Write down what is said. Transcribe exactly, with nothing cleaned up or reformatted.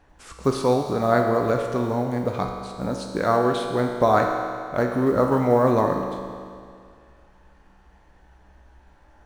Clissold and I were left alone in the hut, and as the hours went by, I grew ever more alarmed.